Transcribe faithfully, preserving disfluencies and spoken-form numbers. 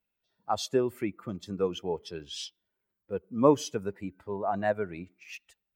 are still frequent in those waters, but most of the people are never reached